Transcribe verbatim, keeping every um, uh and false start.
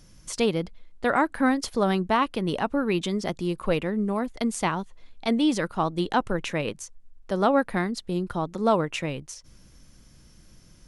stated, there are currents flowing back in the upper regions at the equator north and south, and these are called the upper trades, the lower currents being called the lower trades.